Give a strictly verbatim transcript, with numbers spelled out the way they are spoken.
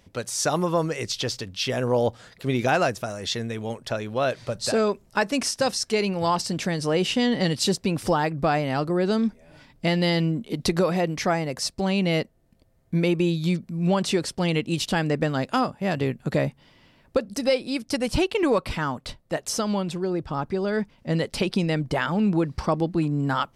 But some of them, it's just a general community guidelines violation. They won't tell you what. But that- So I think stuff's getting lost in translation, and it's just being flagged by an algorithm. Yeah. And then to go ahead and try and explain it, maybe you once you explain it each time, they've been like, oh, yeah, dude, okay. But do they do they take into account that someone's really popular and that taking them down would probably not